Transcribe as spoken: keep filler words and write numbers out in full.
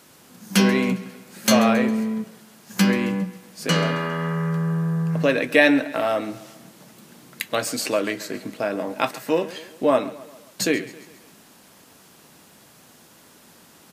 three, five, three, zero. I'll play that again, um, nice and slowly so you can play along. After four, one, two.